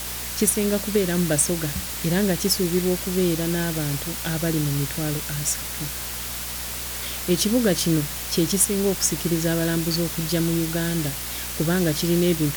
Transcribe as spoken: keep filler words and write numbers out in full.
kisinga kubeera mu Basoga era nga kisuubirwa okubeera n'abantu abali mu mitwalo asatu. Ekibuga kino kye kisinga okusikiriza abalambuzi okujja mu Uganda kubanga kirina ebintu